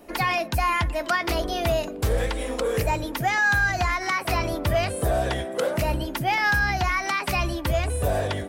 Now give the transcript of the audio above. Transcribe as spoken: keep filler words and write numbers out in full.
Try to try to but make it way. Celebrate, yalla celebrate. Celebrate, yalla celebrate.